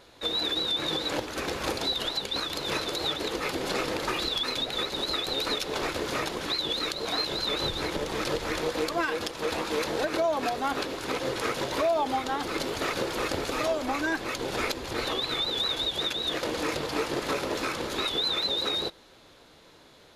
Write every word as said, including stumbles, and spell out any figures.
Come on. Let's go, Mona. Go, Mona. Go, Mona.